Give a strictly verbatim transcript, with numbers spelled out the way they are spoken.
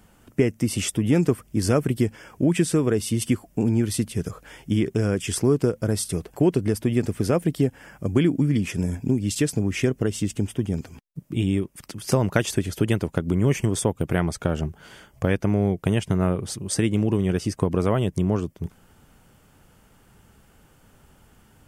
пять тысяч студентов из Африки учатся в российских университетах, и э, число это растет. Квоты для студентов из Африки были увеличены, ну, естественно, в ущерб российским студентам. И в, в целом качество этих студентов как бы не очень высокое, прямо скажем. Поэтому, конечно, на среднем уровне российского образования это не может...